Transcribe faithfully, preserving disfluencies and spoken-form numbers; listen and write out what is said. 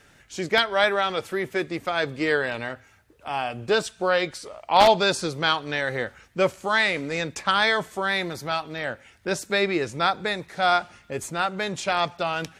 She's got right around a three fifty-five gear in her. Uh, disc brakes, all this is Mountain Air here. The frame, the entire frame is Mountain Air. This baby has not been cut, it's not been chopped on.